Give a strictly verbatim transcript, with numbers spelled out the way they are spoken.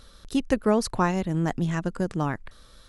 Keep the girls quiet and let me have a good lark.